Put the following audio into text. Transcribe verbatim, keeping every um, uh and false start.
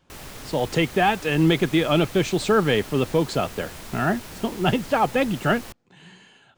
So I'll take that and make it the unofficial survey for the folks out there. All right. So nice job. Thank you, Trent.